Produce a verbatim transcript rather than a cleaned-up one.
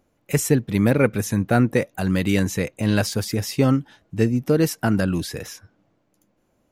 Es el primer representante almeriense en la Asociación de Editores Andaluces.